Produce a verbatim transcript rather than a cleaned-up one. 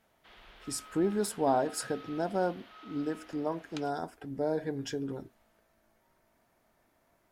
His previous wives had never lived long enough to bear him children.